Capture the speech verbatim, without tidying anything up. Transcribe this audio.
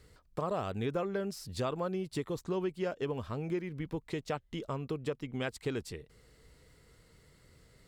তাঁরা Netherlands, Germany, Czechoslovakia এবং হাঙ্গেরির বিপক্ষে চারটি আন্তর্জাতিক ম্যাচ খেলেছে।